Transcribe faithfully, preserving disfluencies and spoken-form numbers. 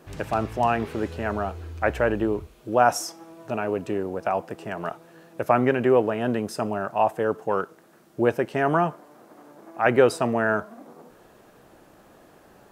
If I'm flying for the camera, I try to do less than I would do without the camera. If I'm gonna do a landing somewhere off airport with a camera, I go somewhere